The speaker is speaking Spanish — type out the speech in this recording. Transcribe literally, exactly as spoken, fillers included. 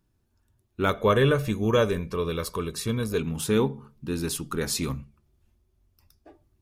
La acuarela figura dentro de las colecciones del museo desde su creación.